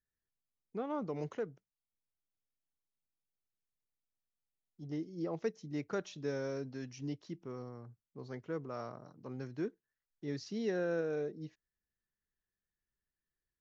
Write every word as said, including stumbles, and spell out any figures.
Non, non, dans mon club. Il est, il- en fait, il est coach de, de- d'une équipe euh, dans un club là, dans le neuf deux. Et aussi, euh, il,